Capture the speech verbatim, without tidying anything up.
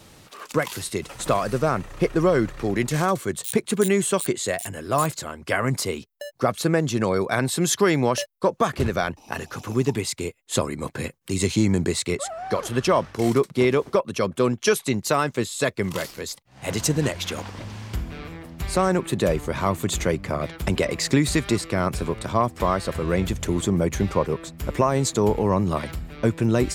Breakfasted, started the van, hit the road, pulled into Halfords, picked up a new socket set and a lifetime guarantee. Grabbed some engine oil and some screen wash, got back in the van, had a cuppa with a biscuit. Sorry, Muppet, these are human biscuits. Got to the job, pulled up, geared up, got the job done just in time for second breakfast. Headed to the next job. Sign up today for a Halfords trade card and get exclusive discounts of up to half price off a range of tools and motoring products. Apply in store or online. Open late